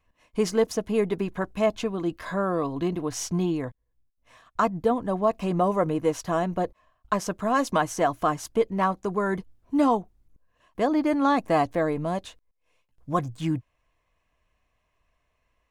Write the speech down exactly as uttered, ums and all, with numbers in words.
His lips appeared to be perpetually curled into a sneer. I don't know what came over me this time, but I surprised myself by spitting out the word, "No." Billy didn't like that very much. "What did you